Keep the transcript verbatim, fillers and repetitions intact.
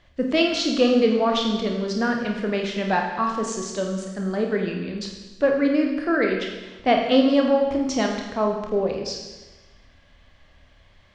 The thing she gained in Washington was not information about office systems and labor unions, but renewed courage, that amiable contempt called poise.